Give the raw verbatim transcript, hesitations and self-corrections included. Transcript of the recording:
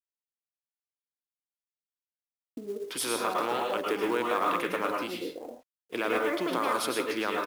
Tous ces appartements ont été loués par Enrique Tamarty. Il avait tout un réseau de clients.